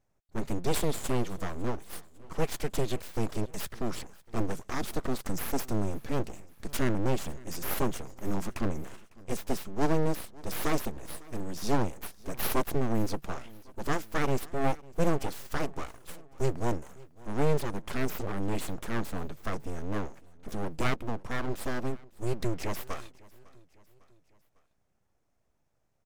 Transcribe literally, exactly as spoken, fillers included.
When conditions change without notice, quick strategic thinking is crucial, and with obstacles consistently impending, determination is essential in overcoming them. It's this willingness, decisiveness, and resilience that sets Marines apart. Without fighting spirit, we don't just fight battles, we win them. Marines are the constant our nation counts on to fight the unknown. And through adaptable problem solving, we do just that.